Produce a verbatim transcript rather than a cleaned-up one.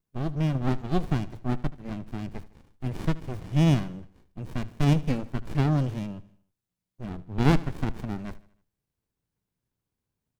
God may work all things perfectly in Jesus and shook his hand and said, thank you for challenging you know, your perfectionism